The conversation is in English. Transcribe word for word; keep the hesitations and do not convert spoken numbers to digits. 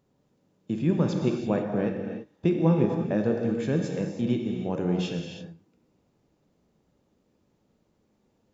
If you must pick white bread, pick one with added nutrients and eat it in moderation.